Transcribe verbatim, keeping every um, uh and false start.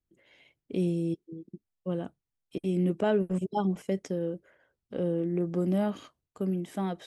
Et voilà et ne pas le voir en fait, heu heu, le bonheur comme une fin abs